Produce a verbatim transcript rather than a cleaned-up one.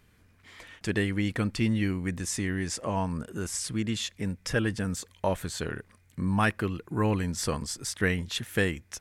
Today we continue with the series on the Swedish intelligence officer Michael Rawlinson's strange fate.